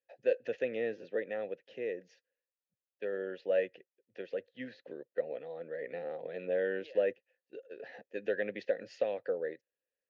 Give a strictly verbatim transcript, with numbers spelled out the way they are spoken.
The the thing is is right now with kids, there's, like there's, like, youth group going on right now, and there's, Yeah. like, th they're gonna be starting soccer right